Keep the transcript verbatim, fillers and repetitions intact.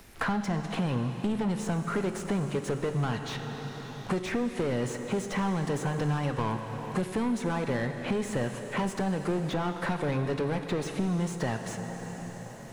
Content king, even if some critics think it's a bit much. The truth is, his talent is undeniable. The film's writer, Hayseth, has done a good job covering the director's few missteps.